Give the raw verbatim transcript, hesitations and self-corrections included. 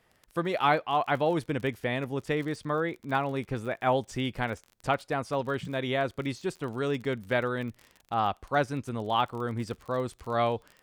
For me, I, I've always been a big fan of Latavius Murray, not only because of the L T kind of touchdown celebration that he has, but he's just a really good veteran uh, presence in the locker room. He's a pro's pro.